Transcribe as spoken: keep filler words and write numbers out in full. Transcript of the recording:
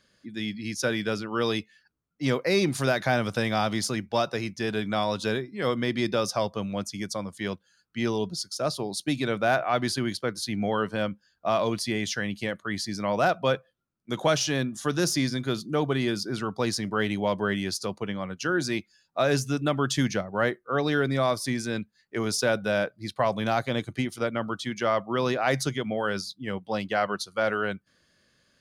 He, he said he doesn't really, you know, aim for that kind of a thing, obviously, but that he did acknowledge that, it, you know, maybe it does help him once he gets on the field, be a little bit successful. Speaking of that, obviously we expect to see more of him, uh, O T As, training camp, preseason, all that. But the question for this season, because nobody is is replacing Brady while Brady is still putting on a jersey, uh, is the number two job, right? Earlier in the offseason, it was said that he's probably not going to compete for that number two job. Really, I took it more as, you know, Blaine Gabbert's a veteran.